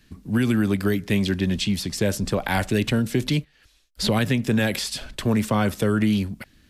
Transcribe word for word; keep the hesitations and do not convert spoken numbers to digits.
really, really great things or didn't achieve success until after they turned fifty. So I think the next twenty-five, thirty,